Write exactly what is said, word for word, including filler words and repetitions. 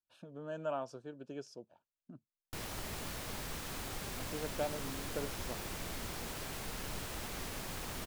بما إن العصافير بتيجي الصبح. النتيجة بتعمل إن أنت لسه صاحي.